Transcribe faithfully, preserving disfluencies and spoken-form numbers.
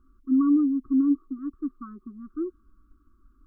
And when will you commence the exercise of your function?